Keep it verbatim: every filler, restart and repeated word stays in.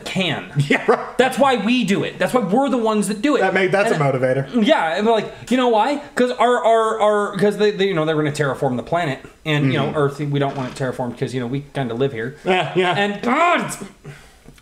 can. Yeah, right. That's why we do it. That's why we're the ones that do it. That made, that's and, a motivator. Yeah, and like, you know why? Because our our our because they, they you know they're going to terraform the planet, and mm-hmm. you know Earth we don't want it terraformed because you know we kind of live here. Yeah, yeah. And God, it's,